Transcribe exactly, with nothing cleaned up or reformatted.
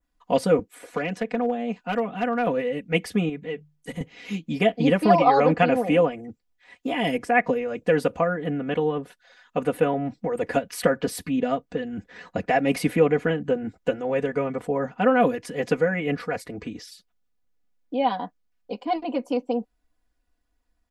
Also frantic in a way. I don't I don't know. It, it makes me it, you get you, you definitely get your own kind feelings. of feeling. Yeah, exactly. Like there's a part in the middle of of the film where the cuts start to speed up, and like that makes you feel different than than the way they're going before. I don't know. It's it's a very interesting piece. Yeah, it kind of gets you thinking